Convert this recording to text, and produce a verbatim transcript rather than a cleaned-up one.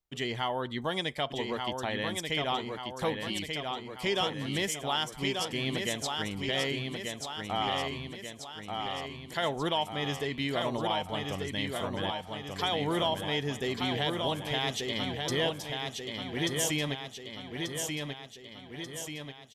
Jay Howard. You bring in a couple of rookie tight ends. K-Dot missed last week's game against Green Bay. Kyle Rudolph made his debut. I don't know why I blanked on his name for a minute. Kyle Rudolph made his debut. Had one catch and dipped. We didn't see him. We didn't see him. We didn't see him.